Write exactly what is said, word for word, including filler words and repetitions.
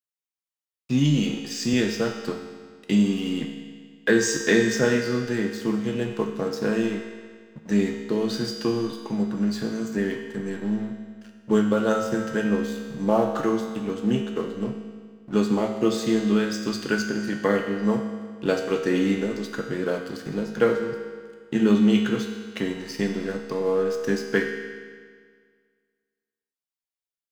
Sí, sí, exacto. Y es, es ahí donde surge la importancia de, de todos estos, como tú mencionas, de tener un buen balance entre los macros y los micros, ¿no? Los macros siendo estos tres principales, ¿no? Las proteínas, los carbohidratos y las grasas. Y los micros, que viene siendo ya todo este espectro